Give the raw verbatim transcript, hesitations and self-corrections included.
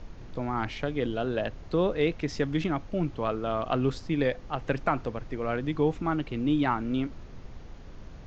Tomascia che l'ha letto e che si avvicina appunto al, allo stile altrettanto particolare di Kaufman, che negli anni